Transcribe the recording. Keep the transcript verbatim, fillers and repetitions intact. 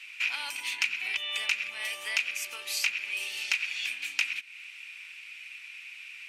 up and put them where they're supposed to be.